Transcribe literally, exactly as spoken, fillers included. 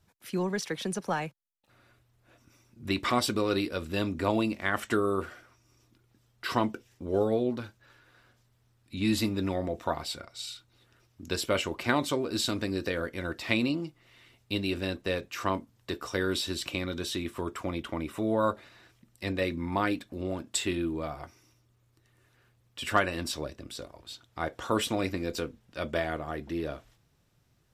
Fuel restrictions apply. The possibility of them going after Trump world using the normal process. The special counsel is something that they are entertaining in the event that Trump declares his candidacy for twenty twenty-four, and they might want to uh, to try to insulate themselves. I personally think that's a, a bad idea.